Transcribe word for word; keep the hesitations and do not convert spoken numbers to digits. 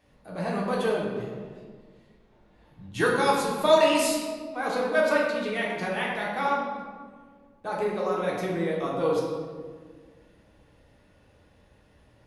I've had a bunch of jerk-offs and phonies. I also have a website, teaching actors how to act dot com. Not getting a lot of activity on those